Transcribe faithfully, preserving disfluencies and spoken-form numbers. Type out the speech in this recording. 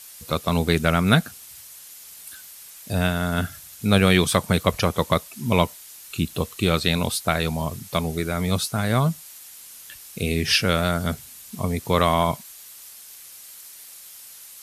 a tanúvédelemnek. Nagyon jó szakmai kapcsolatokat alakított ki az én osztályom a tanúvédelmi osztállyal, és amikor a